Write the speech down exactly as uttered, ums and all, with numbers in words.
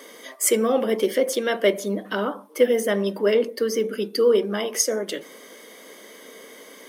Ses membres étaient Fatima Padin A, Teresa Miguel, Tosé Brito et Mike Sargent.